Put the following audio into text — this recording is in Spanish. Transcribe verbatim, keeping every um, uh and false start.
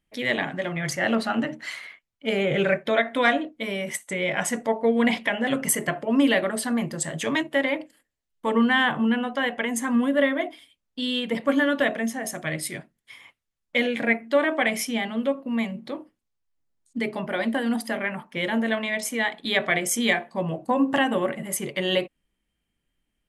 aquí de la, de la Universidad de los Andes, eh, el rector actual, este, hace poco hubo un escándalo que se tapó milagrosamente. O sea, yo me enteré por una, una nota de prensa muy breve y después la nota de prensa desapareció. El rector aparecía en un documento de compraventa de unos terrenos que eran de la universidad y aparecía como comprador, es decir, él le